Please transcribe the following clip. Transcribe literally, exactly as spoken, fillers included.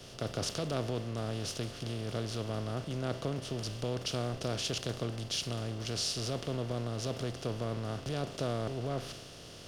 Ta kaskada wodna jest w tej chwili realizowana i na końcu zbocza ta ścieżka ekologiczna już jest zaplanowana, zaprojektowana, wiata, ław